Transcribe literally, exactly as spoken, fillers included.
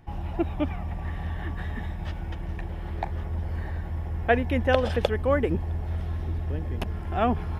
How do you can tell if it's recording? It's blinking. Oh.